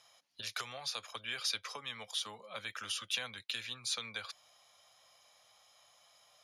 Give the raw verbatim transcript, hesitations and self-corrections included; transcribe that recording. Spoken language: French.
Il commence à produire ses premiers morceaux avec le soutien de Kevin Saunderson.